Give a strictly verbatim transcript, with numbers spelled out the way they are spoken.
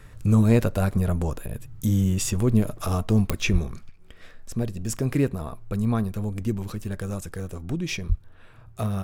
Но это так не работает. И сегодня о том, почему. Смотрите, без конкретного понимания того, где бы вы хотели оказаться когда-то в будущем,